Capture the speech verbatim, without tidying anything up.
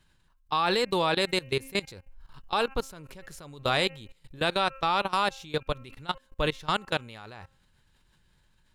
आले-दोआले दे देसें च अल्पसंख्यक समुदायें गी लगातार हाशिये पर दिक्खना परेशान करने आह्‌ला ऐ।